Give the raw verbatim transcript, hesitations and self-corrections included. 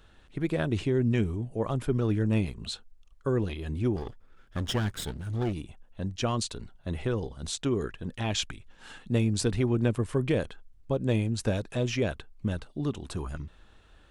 He began to hear new or unfamiliar names, Early and Ewell, and Jackson and Lee, and Johnston and Hill and Stewart and Ashby, names that he would never forget, but names that as yet meant little to him.